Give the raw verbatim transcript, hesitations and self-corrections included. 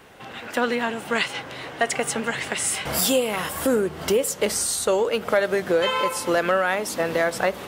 I'm totally out of breath. Let's get some breakfast. Yeah, food. This is so incredibly good. It's lemon rice and there's I